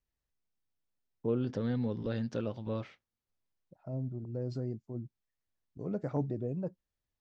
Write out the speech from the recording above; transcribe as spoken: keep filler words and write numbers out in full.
كله تمام والله، انت إيه الاخبار؟ الحمد لله زي الفل. بقول لك يا حبي، بما انك